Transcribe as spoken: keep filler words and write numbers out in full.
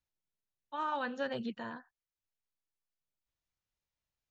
와, 완전 애기다.